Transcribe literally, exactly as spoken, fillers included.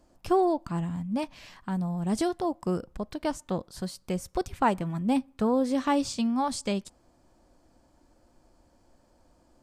今日からね、あのラジオトーク、ポッドキャスト、そして Spotify でもね同時配信をしていき